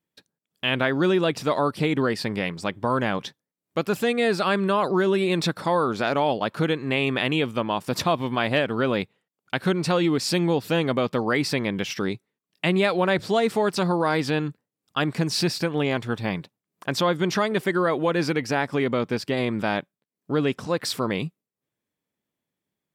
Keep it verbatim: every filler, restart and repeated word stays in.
And I really liked the arcade racing games, like Burnout. But the thing is, I'm not really into cars at all. I couldn't name any of them off the top of my head, really. I couldn't tell you a single thing about the racing industry. And yet, when I play Forza Horizon, I'm consistently entertained. And so I've been trying to figure out what is it exactly about this game that really clicks for me.